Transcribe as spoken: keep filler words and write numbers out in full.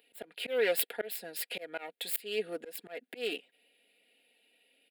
Some curious persons came out to see who this might be.